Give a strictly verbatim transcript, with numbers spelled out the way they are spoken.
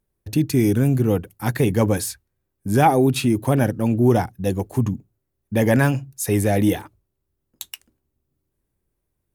titin Ring Road aka yi gabas, za a wuce kwanar Ɗangora daga kudu, daga nan sai Zaria.